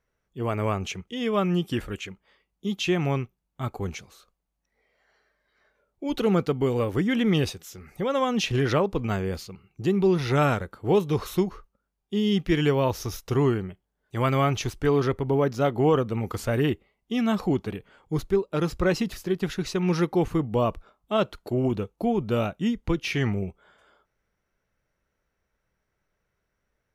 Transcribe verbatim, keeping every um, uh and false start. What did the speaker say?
Иваном Ивановичем и Иваном Никифоровичем, и чем он окончился. Утром это было в июле месяце. Иван Иванович лежал под навесом. День был жарок, воздух сух и переливался струями. Иван Иванович успел уже побывать за городом у косарей и на хуторе, успел расспросить встретившихся мужиков и баб, откуда, куда и почему.